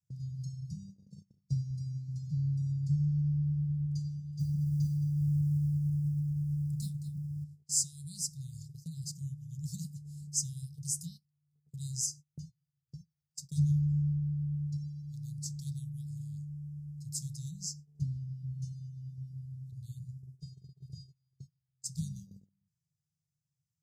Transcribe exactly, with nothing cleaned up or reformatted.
So basically, I think I'll screw up a little bit. So at the start, it is together, and then together right here, the two Ds, and then together,